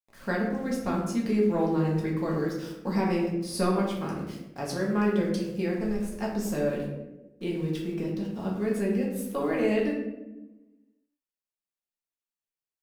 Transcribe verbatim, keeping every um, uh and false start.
Incredible response you gave Roll Nine and Three Quarters. We're having so much fun. As a reminder to hear the next episode, in which we get to Hogwarts and get sorted.